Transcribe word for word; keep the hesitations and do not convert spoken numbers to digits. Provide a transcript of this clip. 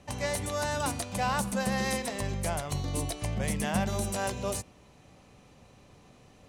Que llueva café en el campo, peinaron altos.